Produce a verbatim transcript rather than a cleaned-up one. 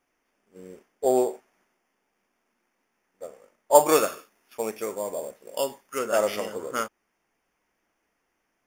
ও অগ্রদান সৌমিত্র কুমার বাবা ছিল অগ্রদান